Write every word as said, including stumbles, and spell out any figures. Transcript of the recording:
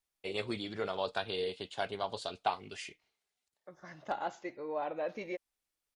in equilibrio una volta che, che ci arrivavo saltandoci. Fantastico, guarda, ti dirò.